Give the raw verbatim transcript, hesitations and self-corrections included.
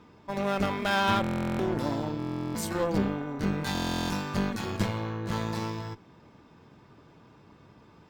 when I'm out on this road.